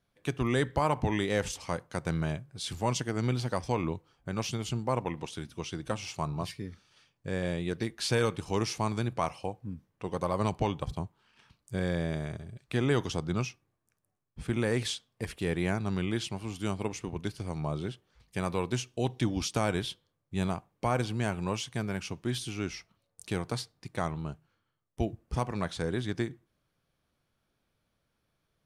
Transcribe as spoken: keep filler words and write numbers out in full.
Και του λέει πάρα πολύ εύστοχα κατ' εμέ. Συμφώνησα και δεν μίλησα καθόλου. Ενώ συνήθως είμαι πάρα πολύ υποστηρικτικός, ειδικά στους φαν μας. Ε, γιατί ξέρω ότι χωρίς τους φαν δεν υπάρχω. Mm. Το καταλαβαίνω απόλυτα αυτό. Ε, και λέει ο Κωνσταντίνος, φίλε, έχεις ευκαιρία να μιλήσεις με αυτούς τους δύο ανθρώπους που υποτίθεται θαυμάζεις και να το ρωτήσεις ό,τι γουστάρεις για να πάρεις μια γνώση και να την εξοπλίσεις στη ζωή σου. Και ρωτάς τι κάνουμε. Που θα πρέπει να ξέρεις, γιατί